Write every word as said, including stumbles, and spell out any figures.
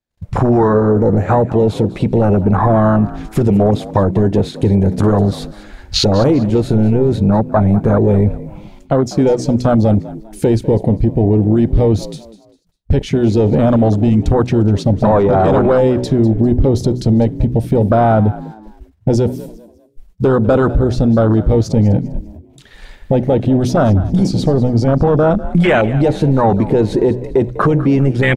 poor or helpless or people that have been harmed. For the most part, they're just getting their thrills. So, hey, did you listen to the news? Nope, I ain't that way. I would see that sometimes on Facebook when people would repost pictures of animals being tortured or something. Oh, yeah. In a way to repost it to make people feel bad, as if they're a better person by reposting it. Like like you were saying, it's a sort of an example of that? Yeah, yes and no, because it, it could be an example